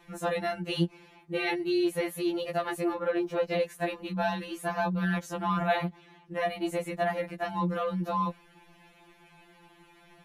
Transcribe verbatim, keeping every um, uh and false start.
sore nanti. Dan di sesi ini kita masih ngobrolin cuaca ekstrim di Bali, sahabat Sonora. Dan ini sesi terakhir kita ngobrol untuk